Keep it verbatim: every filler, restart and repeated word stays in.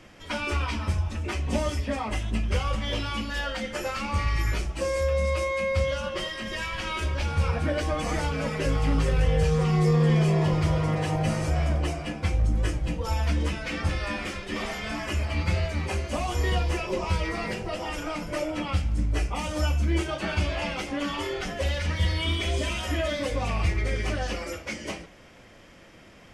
Culture, love in America. Love in Canada. I feel like I'm trying to tell you that it's